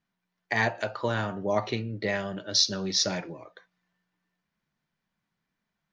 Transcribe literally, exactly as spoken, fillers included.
At a clown walking down a snowy sidewalk.